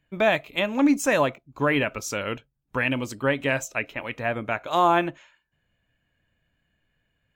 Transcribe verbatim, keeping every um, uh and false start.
back. And let me say, like, great episode. Brandon was a great guest. I can't wait to have him back on.